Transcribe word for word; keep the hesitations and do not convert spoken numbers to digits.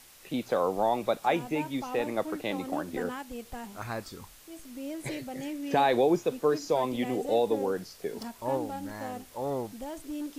pizza are wrong, but I dig you standing up for candy corn here. I had to. Ty, what was the first song you knew all the words to? Oh, man. Oh.